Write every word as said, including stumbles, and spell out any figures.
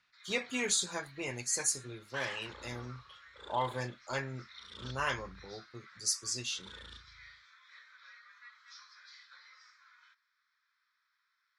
He appears to have been excessively vain and of an unamiable disposition.